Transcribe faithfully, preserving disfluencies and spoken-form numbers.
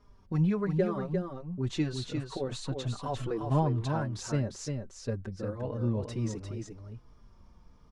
When you were, when young, you were young, which is, which is of course, of course such an such awfully an awfully long, long time, time since, since, said the girl, a little teasingly. teasingly.